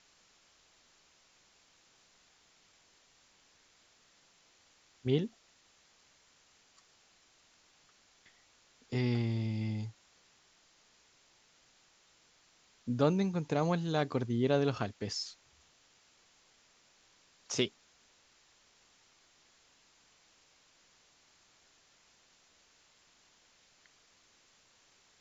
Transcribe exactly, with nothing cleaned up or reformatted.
Mil. Eh, ¿Dónde encontramos la cordillera de los Alpes? Sí.